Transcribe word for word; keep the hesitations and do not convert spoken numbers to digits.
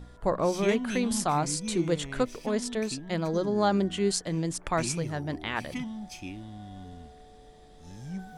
Pour over a cream sauce to which cooked oysters and a little lemon juice and minced parsley have been added.